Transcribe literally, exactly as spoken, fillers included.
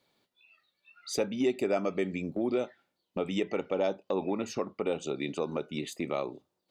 Sabia que dama benvinguda m'havia preparat alguna sorpresa dins el matí estival.